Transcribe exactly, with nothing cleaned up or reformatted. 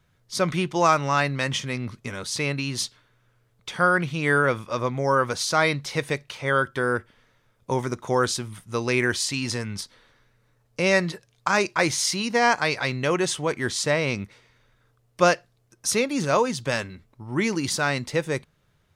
Some people online mentioning, you know, Sandy's turn here of, of a more of a scientific character over the course of the later seasons. And I I see that. I, I notice what you're saying. But Sandy's always been really scientific.